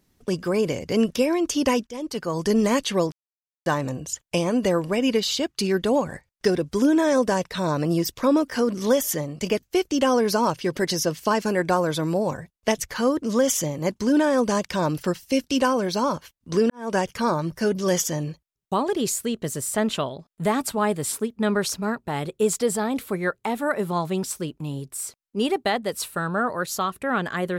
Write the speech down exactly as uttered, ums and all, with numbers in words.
graded and guaranteed identical to natural diamonds, and they're ready to ship to your door. Go to Blue Nile dot com and use promo code LISTEN to get fifty dollars off your purchase of five hundred dollars or more. That's code LISTEN at Blue Nile dot com for fifty dollars off. Blue Nile dot com, code LISTEN. Quality sleep is essential. That's why the Sleep Number Smart Bed is designed for your ever-evolving sleep needs. Need a bed that's firmer or softer on either